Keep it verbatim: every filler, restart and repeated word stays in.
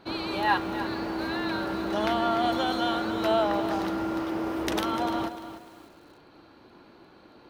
Yeah. yeah. La, la, la, la.